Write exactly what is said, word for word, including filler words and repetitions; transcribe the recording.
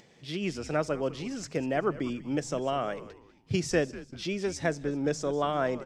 Jesus. And I was like, well, Jesus can never be misaligned. He said, Jesus has been misaligned